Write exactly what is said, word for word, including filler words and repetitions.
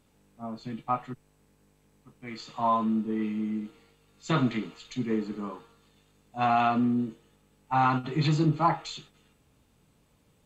uh, Saint Patrick, took place on the seventeenth, two days ago. Um, and it is in fact